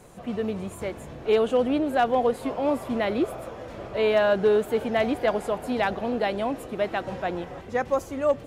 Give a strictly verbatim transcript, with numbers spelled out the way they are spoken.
depuis deux mille dix-sept. Et aujourd'hui, nous avons reçu onze finalistes. Et de ces finalistes est ressortie la grande gagnante qui va être accompagnée. J'ai postulé au